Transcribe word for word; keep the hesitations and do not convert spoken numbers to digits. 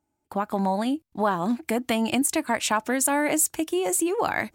Guacamole? Well, good thing Instacart shoppers are as picky as you are.